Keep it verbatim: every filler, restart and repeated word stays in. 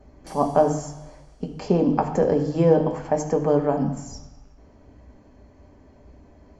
For us, it came after a year of festival runs.